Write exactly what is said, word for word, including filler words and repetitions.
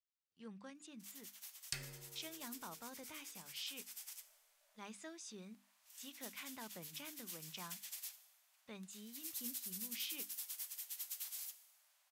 用关键字生养宝宝的大小事来搜寻，即可看到本站的文章。本集音频题目是